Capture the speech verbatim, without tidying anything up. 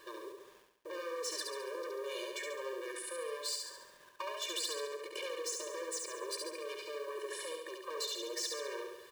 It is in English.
Um, this is when another man drawing their furs. Archer saw that the Countess Levenska was looking at him with a faintly questioning smile.